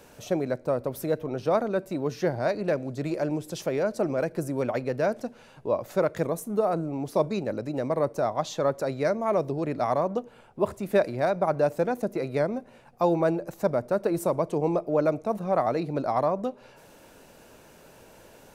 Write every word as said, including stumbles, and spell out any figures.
شملت توصيات النجار التي وجهها إلى مديري المستشفيات المراكز والعيادات وفرق الرصد المصابين الذين مرت عشرة أيام على ظهور الأعراض واختفائها بعد ثلاثة أيام، أو من ثبتت إصابتهم ولم تظهر عليهم الأعراض